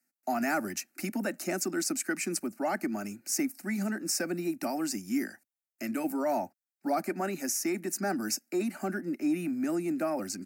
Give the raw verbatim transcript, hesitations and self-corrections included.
On average, people that cancel their subscriptions with Rocket Money save three hundred seventy-eight dollars a year. And overall, Rocket Money has saved its members eight hundred eighty million dollars in